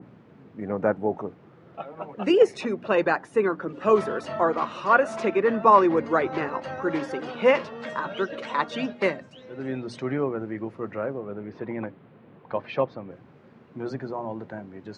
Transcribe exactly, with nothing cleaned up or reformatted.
You know, that vocal. These two playback singer-composers are the hottest ticket in Bollywood right now, producing hit after catchy hit. Whether we're in the studio, whether we go for a drive, or whether we're sitting in a coffee shop somewhere, music is on all the time. We just